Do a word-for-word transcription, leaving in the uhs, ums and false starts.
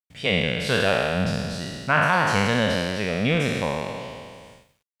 片社交人士，那它的前身呢是这个 musical